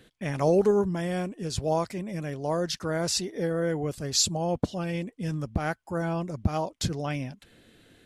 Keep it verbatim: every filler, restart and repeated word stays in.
An older man is walking in a large grassy area with a small plane in the background about to land.